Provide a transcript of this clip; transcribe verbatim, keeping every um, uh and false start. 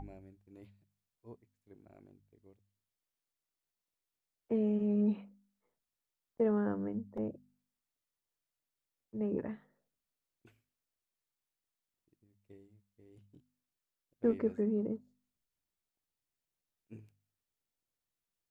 extremadamente negra o extremadamente gorda. Eh, extremadamente negra. Ok, ok. A ¿Tú ver, qué vas tú. prefieres?